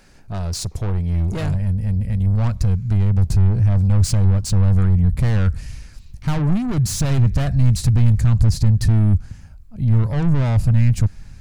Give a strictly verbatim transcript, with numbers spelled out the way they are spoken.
uh, supporting you, yeah. uh, and, and, and you want to be able to have no say whatsoever in your care. How we would say that that needs to be encompassed into your overall financial